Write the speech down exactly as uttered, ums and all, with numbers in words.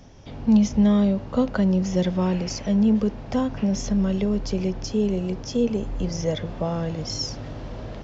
Не знаю, как они взорвались, они бы так на самолете летели летели и взорвались.